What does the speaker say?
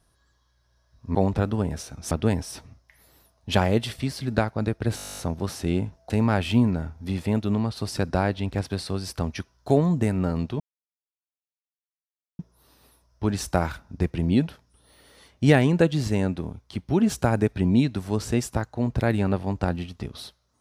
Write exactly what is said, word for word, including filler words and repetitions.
contra a doença. Essa doença. Já é difícil lidar com a depressão. Você, você imagina vivendo numa sociedade em que as pessoas estão te condenando por estar deprimido e ainda dizendo que por estar deprimido você está contrariando a vontade de Deus.